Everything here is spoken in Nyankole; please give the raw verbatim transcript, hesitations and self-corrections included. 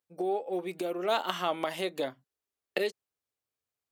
ngo obigarura aha mahega.